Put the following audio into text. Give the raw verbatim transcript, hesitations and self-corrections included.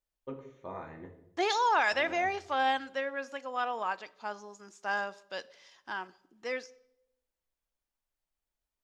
Look fun. They are. They're Uh, very fun. There was like a lot of logic puzzles and stuff, but um, there's